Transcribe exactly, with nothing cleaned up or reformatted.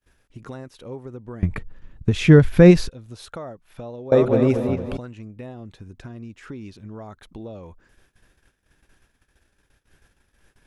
He glanced over the brink. The sheer face of the scarp fell away beneath him, plunging down to the tiny trees and rocks below.